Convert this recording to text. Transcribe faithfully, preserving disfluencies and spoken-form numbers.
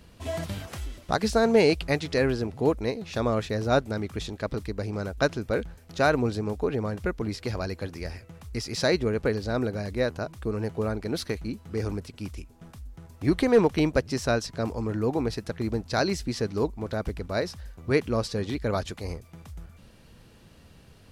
पाकिस्तान में एक anti terrorism court ने शमा और शहजाद नामी क्रिश्चियन कपल के बहीमाना कत्ल पर चार मुलजिमों को रिमांड पर पुलिस के हवाले कर दिया है। इस ईसाई जोड़े पर इल्जाम लगाया गया था कि उन्होंने कुरान के नुस्खे की बेहुरमती की थी। यूके में मुकीम पच्चीस साल से कम उम्र लोगों में से तकरीबन चालीस फीसद लोग मोटापे के बायस वेट लॉस सर्जरी करवा चुके हैं।